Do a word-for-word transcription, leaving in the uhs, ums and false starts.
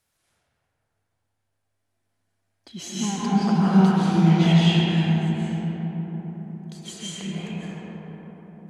Tu sens ton corps qui lâche, qui se lève.